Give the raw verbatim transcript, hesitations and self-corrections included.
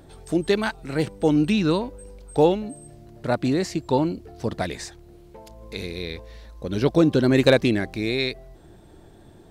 Fue un tema respondido con rapidez y con fortaleza. Eh, cuando yo cuento en América Latina que